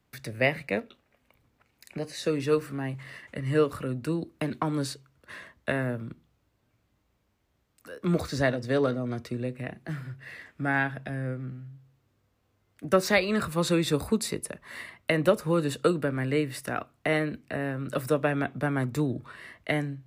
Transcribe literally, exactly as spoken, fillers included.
te werken. Dat is sowieso voor mij een heel groot doel. En anders, um, mochten zij dat willen dan natuurlijk. Hè. Maar um, dat zij in ieder geval sowieso goed zitten. En dat hoort dus ook bij mijn levensstijl. En, um, of dat bij, mijn, bij mijn doel. En